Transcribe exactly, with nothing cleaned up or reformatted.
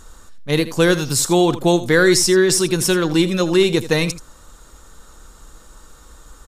made it clear that the school would, quote, very seriously consider leaving the league if things